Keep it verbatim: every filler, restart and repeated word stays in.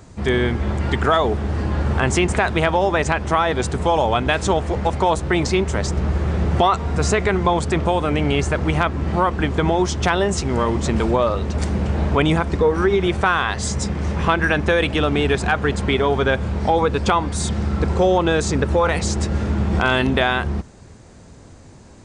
to, to grow. And since that we have always had drivers to follow, and that's all, of course brings interest. But the second most important thing is that we have probably the most challenging roads in the world. When you have to go really fast, one hundred thirty kilometers average speed over the over the jumps, the corners in the forest, and uh,